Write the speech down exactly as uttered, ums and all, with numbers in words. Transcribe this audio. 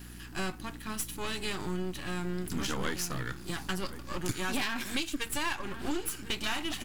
äh, Podcast-Folge und ähm, muss ich auch ich sage. Ja, also du, ja, ja. mich speziell und uns begleitest